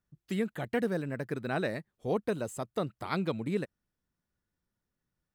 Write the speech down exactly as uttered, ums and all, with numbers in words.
சுத்தியும் கட்டட வேலை நடக்கறதுனால ஹோட்டல்ல சத்தம் தாங்க முடியல.